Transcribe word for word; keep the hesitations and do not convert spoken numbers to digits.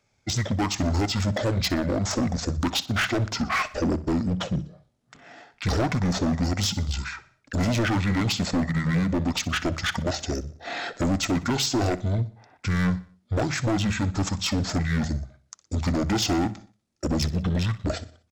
Was ist Kobaxmann und herzlich willkommen zu einer neuen Folge vom Backspin Stammtisch, powered by O zwei. Die heutige Folge hat es in sich. Und es ist wahrscheinlich die längste Folge, die wir je beim Backspin Stammtisch gemacht haben, weil wir zwei Gäste hatten, die manchmal sich in Perfektion verlieren und genau deshalb aber so gute Musik machen.